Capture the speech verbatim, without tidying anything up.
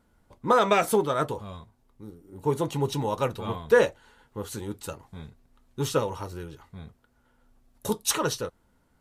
まあまあそうだなと、うん、こいつの気持ちも分かると思って、うんまあ、普通に打ってたの、うん、そしたら俺外れるじゃん、うん、こっちからしたら